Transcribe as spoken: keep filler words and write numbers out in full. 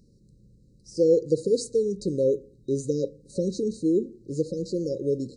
So the first thing to note is that function foo is a function that will be